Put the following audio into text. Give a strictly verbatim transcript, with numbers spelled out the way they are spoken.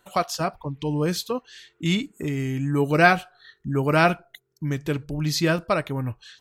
WhatsApp con todo esto y eh, lograr, lograr meter publicidad para que, bueno,